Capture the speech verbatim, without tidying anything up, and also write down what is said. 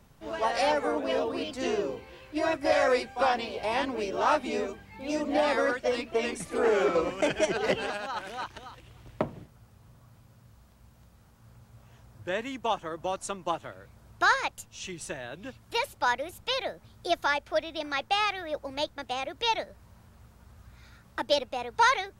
Whatever will we do? You're very funny and we love you. You never think things through. Betty Butter bought some butter. But, she said, this butter is bitter. If I put it in my batter, it will make my batter bitter. A bit of better butter